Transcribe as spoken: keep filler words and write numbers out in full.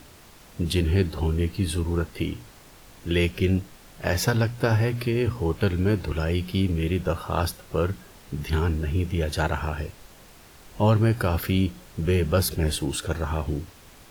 जिन्हें धोने की ज़रूरत थी, लेकिन ऐसा लगता है कि होटल में धुलाई की मेरी दरख्वास्त पर ध्यान नहीं दिया जा रहा है और मैं काफ़ी बेबस महसूस कर रहा हूँ।